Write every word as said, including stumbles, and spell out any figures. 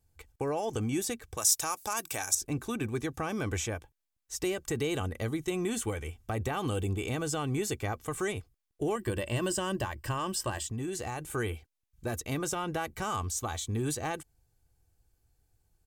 for all the music plus top podcasts included with your Prime membership. Stay up to date on everything newsworthy by downloading the Amazon Music app for free or go to amazon.com slash news ad free. That's amazon.com slash news ad free.